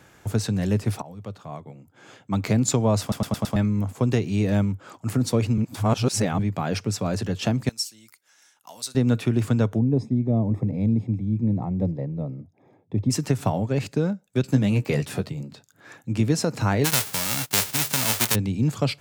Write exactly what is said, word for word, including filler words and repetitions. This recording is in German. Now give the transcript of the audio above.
professionelle T V-Übertragung. Man kennt sowas von, von, von, von der E M und von solchen Serien wie beispielsweise der Champions League, außerdem natürlich von der Bundesliga und von ähnlichen Ligen in anderen Ländern. Durch diese T V-Rechte wird eine Menge Geld verdient. Ein gewisser Teil davon, der fließt dann auch wieder in die Infrastruktur